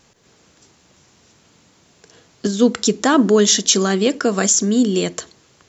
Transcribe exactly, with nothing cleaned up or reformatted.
зуб кита больше человека восьми лет